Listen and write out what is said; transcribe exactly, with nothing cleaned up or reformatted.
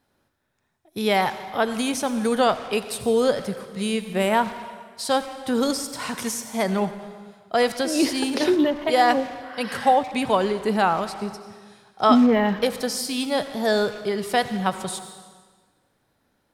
Ja, og ligesom Luther ikke troede, at det kunne blive værre, så døde stakkels Hanno. Og efter sigende, ja, en kort birolle i det her afsnit. Og ja. Efter sigende havde elefanten haft forstået,